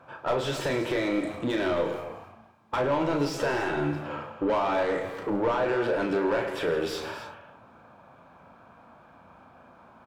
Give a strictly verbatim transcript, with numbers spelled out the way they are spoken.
I was just thinking, you know, I don't understand why writers and directors